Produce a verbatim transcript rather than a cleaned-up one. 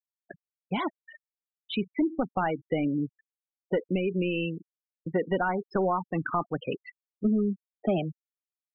yes, she simplified things that made me, that, that I so often complicate. Mm-hmm. Same.